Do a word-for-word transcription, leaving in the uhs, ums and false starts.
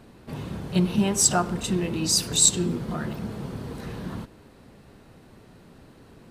enhanced opportunities for student learning.